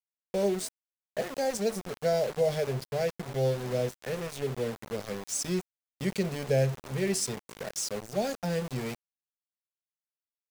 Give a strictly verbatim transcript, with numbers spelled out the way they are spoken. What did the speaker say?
So, and guys, let's go, go ahead and try to bowl, guys. And as you're going to go ahead and see, you can do that very simple, guys. So what I'm doing